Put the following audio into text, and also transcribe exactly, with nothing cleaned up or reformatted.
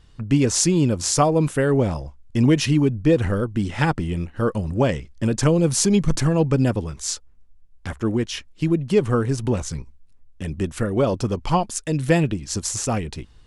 be a scene of solemn farewell, in which he would bid her be happy in her own way, in a tone of semi-paternal benevolence, after which he would give her his blessing, and bid farewell to the pomps and vanities of society.